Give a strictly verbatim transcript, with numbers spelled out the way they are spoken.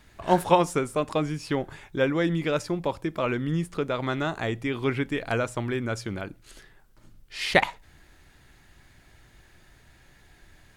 En France, sans transition, la loi immigration portée par le ministre Darmanin a été rejetée à l'Assemblée nationale. Chat.